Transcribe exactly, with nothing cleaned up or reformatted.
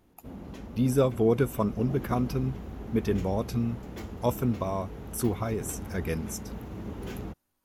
Dieser wurde von Unbekannten mit den Worten „offenbar zu heiß“ ergänzt.